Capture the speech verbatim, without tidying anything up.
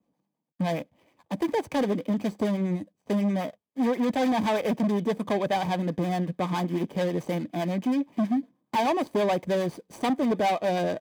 Right. I think that's kind of an interesting thing that you're, you're talking about, how it can be difficult without having the band behind you to carry the same energy. Mm-hmm. I almost feel like there's something about a,